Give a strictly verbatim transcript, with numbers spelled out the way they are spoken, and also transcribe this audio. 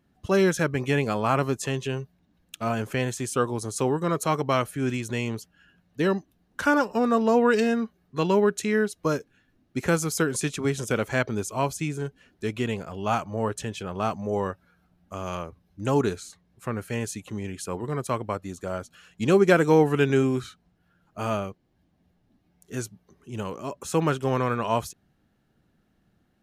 players have been getting a lot of attention uh, in fantasy circles, and so we're going to talk about a few of these names. They're kind of on the lower end, the lower tiers, but because of certain situations that have happened this offseason, they're getting a lot more attention, a lot more uh, notice from the fantasy community. So we're going to talk about these guys. You know, we got to go over the news. Uh, is you know so much going on in the offseason.